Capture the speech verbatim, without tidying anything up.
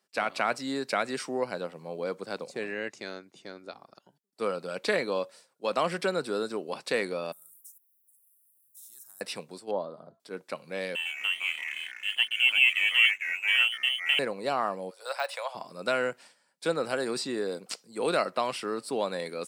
炸炸鸡炸鸡叔还叫什么，我也不太懂。确实挺挺早的。对对对，这个我当时真的觉得就我这个题材挺不错的，这整这个那种样嘛，我觉得还挺好的。但是真的，他这游戏有点当时做那个